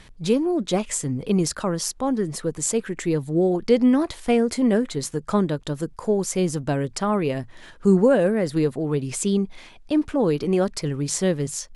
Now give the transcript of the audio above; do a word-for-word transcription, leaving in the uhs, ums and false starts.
General Jackson, in his correspondence with the Secretary of War, did not fail to notice the conduct of the corsairs of Barataria, who were, as we have already seen, employed in the artillery service.